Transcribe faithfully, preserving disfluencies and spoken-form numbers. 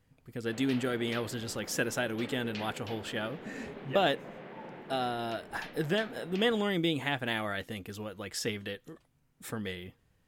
because I do enjoy being able to just like set aside a weekend and watch a whole show. Yep. But uh, them, The Mandalorian being half an hour, I think, is what like saved it for me.